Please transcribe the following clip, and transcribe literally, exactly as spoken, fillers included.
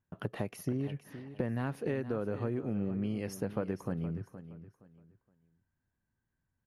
تکثیر به نفع داده‌های عمومی استفاده کنیم.